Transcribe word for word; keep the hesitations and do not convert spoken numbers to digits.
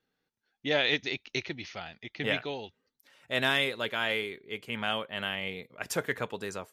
Yeah, it, it it could be fine. It could yeah. be gold. And I like I it came out and I I took a couple days off